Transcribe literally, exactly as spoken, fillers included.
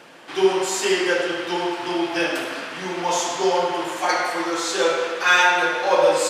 Don't say that you don't know them. You must learn to fight for yourself and others